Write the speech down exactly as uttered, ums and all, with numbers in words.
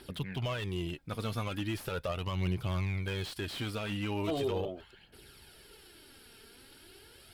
ちょっと前に中島さんがリリースされたアルバムに関連して取材を一度